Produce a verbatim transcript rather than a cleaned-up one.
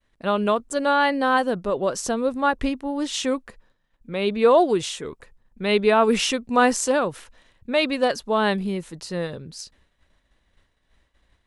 And I'm not denying neither, but what some of my people was shook, maybe all was shook. Maybe I was shook myself. Maybe that's why I'm here for terms.